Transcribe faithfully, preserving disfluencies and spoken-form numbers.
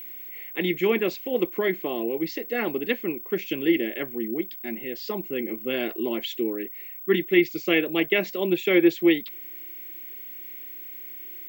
And you've joined us for The Profile, where we sit down with a different Christian leader every week and hear something of their life story. Really pleased to say that my guest on the show this week